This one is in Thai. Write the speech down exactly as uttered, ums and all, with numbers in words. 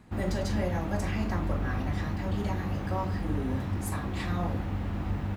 เงินชดเชยเราก็จะให้ตามกฎหมายนะคะเท่าที่ได้ก็คือสามเท่า